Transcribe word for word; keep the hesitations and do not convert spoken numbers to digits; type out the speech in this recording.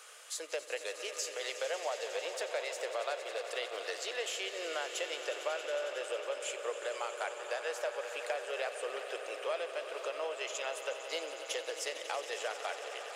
Suntem pregătiți, eliberăm o adeverință care este valabilă trei luni de zile și în acel interval rezolvăm și problema cartei. Dar astea vor fi cazuri absolut punctuale pentru că nouăzeci și cinci la sută din cetățeni au deja cartele.